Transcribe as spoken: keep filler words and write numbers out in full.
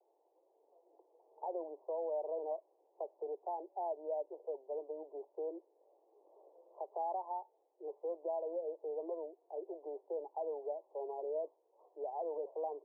cadowgii soo weerarayna fashilitaan aad iyo aad u xoog badan bay u geysteen khasaaraha la soo gaaraya ay ciidamadu ay u geysteen cadowga Soomaaliyeed iyo cadowga Islaamka